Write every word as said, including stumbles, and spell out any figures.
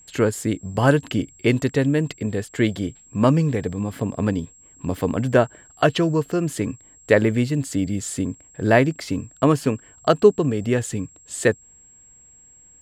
ꯃꯍꯥꯔꯥꯁꯇ꯭ꯔ ꯑꯁꯤ ꯚꯥꯔꯠꯀꯤ ꯑꯦꯟꯇꯔꯇꯦꯟꯃꯦꯟꯠ ꯏꯟꯗꯁꯇ꯭ꯔꯤꯒꯤ ꯃꯃꯤꯡ ꯂꯩꯔꯕ ꯃꯐꯝ ꯑꯃꯅꯤ, ꯃꯐꯝ ꯑꯗꯨꯗ ꯑꯆꯧꯕ ꯐꯤꯜꯝꯁꯤꯡ, ꯇꯦꯂꯤꯚꯤꯖꯟ ꯁꯤꯔꯤꯖꯁꯤꯡ, ꯂꯥꯏꯔꯤꯛꯁꯤꯡ ꯑꯃꯁꯨꯡ ꯑꯇꯣꯞꯄ ꯃꯦꯗꯤꯌꯥꯁꯤꯡ ꯁꯦꯠ